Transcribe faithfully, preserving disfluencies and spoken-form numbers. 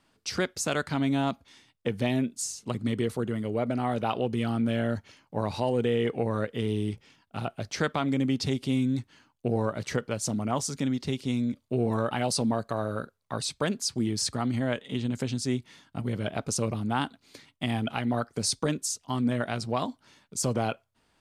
trips that are coming up, events, like maybe if we're doing a webinar, that will be on there, or a holiday, or a, uh, a trip I'm going to be taking, or a trip that someone else is going to be taking. Or I also mark our, our sprints. We use Scrum here at Asian Efficiency. Uh, we have an episode on that. And I mark the sprints on there as well, so that